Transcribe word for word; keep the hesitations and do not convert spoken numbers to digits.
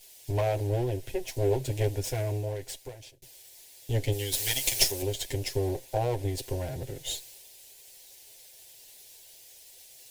mod wheel, and pitch wheel to give the sound more expression. You can use MIDI controllers to control all these parameters.